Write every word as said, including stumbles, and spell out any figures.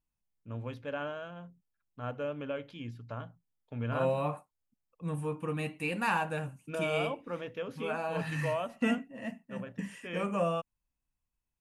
Não vou esperar nada melhor que isso, tá? Combinado? Ó, não vou prometer nada, Não, porque prometeu sim. Falou que gosta, então vai ter que eu ser. gosto.